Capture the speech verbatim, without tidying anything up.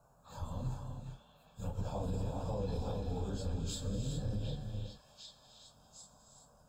Calm. No holiday, holiday, holiday, holiday, holiday,